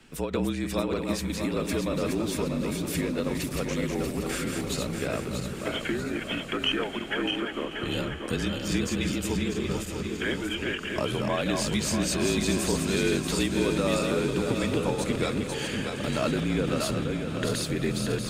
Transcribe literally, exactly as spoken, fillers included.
Frau Dr. muss ich fragen, was ist mit Ihrer Firma da los? Warum fehlen dann auch die Pajero Rückführungsangaben? Es fehlen die Pajero Rückführungsangaben. Ja, da sind, sind Sie nicht informiert, oder? Also meines Wissens äh, sind von äh, Trevor da äh, Dokumente rausgegangen an alle Niederlassungen, dass wir den äh,